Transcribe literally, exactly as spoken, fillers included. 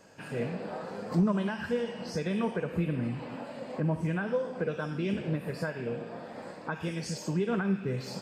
Un homenaje sereno pero firme, emocionado pero también necesario, a quienes estuvieron antes,